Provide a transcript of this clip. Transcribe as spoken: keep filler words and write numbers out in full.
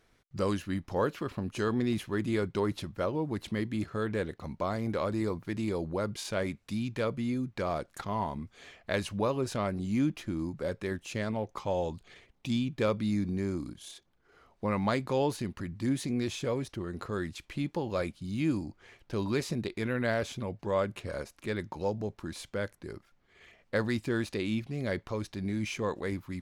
Those reports were from Germany's Radio Deutsche Welle, which may be heard at a combined audio-video website d w dot com, as well as on YouTube at their channel called D W News. One of my goals in producing this show is to encourage people like you to listen to international broadcasts, get a global perspective. Every Thursday evening, I post a new shortwave report